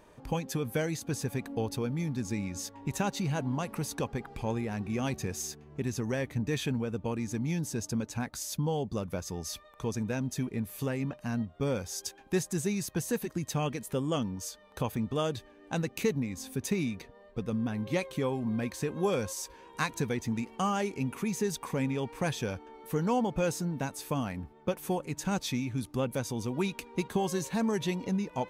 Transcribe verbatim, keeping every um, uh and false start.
point to a very specific autoimmune disease. Itachi had microscopic polyangiitis. It is a rare condition where the body's immune system attacks small blood vessels, causing them to inflame and burst. This disease specifically targets the lungs, coughing blood, and the kidneys, fatigue. But the Mangekyo makes it worse. Activating the eye increases cranial pressure. For a normal person, that's fine. But for Itachi, whose blood vessels are weak, it causes hemorrhaging in the optic